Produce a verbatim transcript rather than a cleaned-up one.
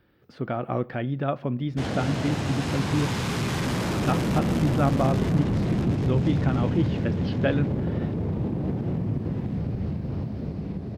sogar Al-Qaida von diesen Steinbild digitalisiert. Das hat Islam wahrlich nichts zu tun. So viel kann auch ich feststellen.